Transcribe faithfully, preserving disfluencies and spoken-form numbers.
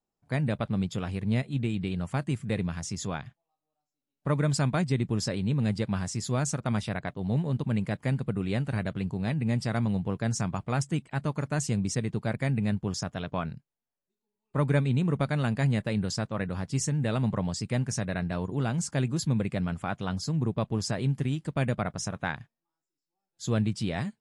kan dapat memicu lahirnya ide-ide inovatif dari mahasiswa. Program Sampah Jadi Pulsa ini mengajak mahasiswa serta masyarakat umum untuk meningkatkan kepedulian terhadap lingkungan dengan cara mengumpulkan sampah plastik atau kertas yang bisa ditukarkan dengan pulsa telepon. Program ini merupakan langkah nyata Indosat Oredo Hutchison dalam mempromosikan kesadaran daur ulang sekaligus memberikan manfaat langsung berupa pulsa I M T R I kepada para peserta. Suandi Cia,